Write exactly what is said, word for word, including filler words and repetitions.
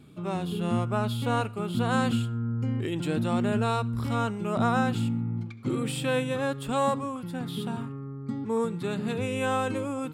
بسا بس سرگذشت این جدال لبخند و عشق، گوشه تابوت سر مونده هی آلود